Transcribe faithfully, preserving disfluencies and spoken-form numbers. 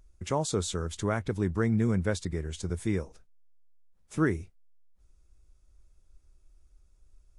which also serves to actively bring new investigators to the field. three.